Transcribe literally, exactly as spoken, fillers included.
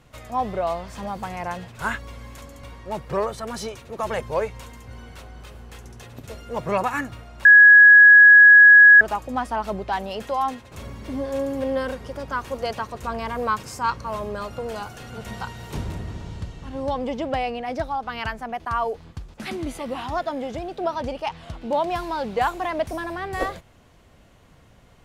Ngobrol sama pangeran. Hah? Ngobrol sama si muka playboy? Ngobrol apaan? Menurut aku masalah kebutuhannya itu, Om. Hmm, bener, kita takut deh, takut pangeran maksa kalau Mel tuh nggak buta. Aduh, Om Jojo bayangin aja kalau pangeran sampai tahu. Kan bisa gawat, Om Jojo, ini tuh bakal jadi kayak bom yang meledak merembet kemana-mana.